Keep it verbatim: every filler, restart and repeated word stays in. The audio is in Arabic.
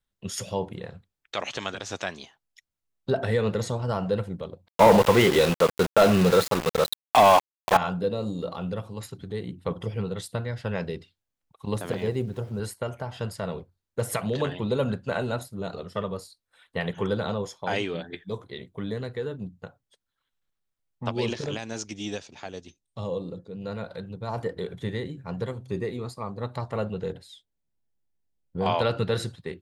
مش صحابي يعني. انت رحت مدرسة تانية؟ لا، هي مدرسة واحدة عندنا في البلد. اه، ما طبيعي يعني، انت بتنتقل من مدرسة لمدرسة. اه. يعني عندنا ال... عندنا خلصت ابتدائي فبتروح لمدرسة تانية عشان اعدادي. خلصت تمام. اعدادي بتروح مدرسة تالتة عشان ثانوي. بس عموما تمام. كلنا بنتنقل نفس النقلة، مش انا بس. يعني كلنا انا واصحابي في ايوه، ايوه. البلوك، يعني كلنا كده بنتنقل. طب ايه اللي وقلت لك، خلاها ناس جديدة في الحالة دي؟ هقول لك ان انا ان بعد ابتدائي عندنا في ابتدائي مثلا عندنا بتاع ثلاث مدارس. تمام، اه. ثلاث مدارس ابتدائي.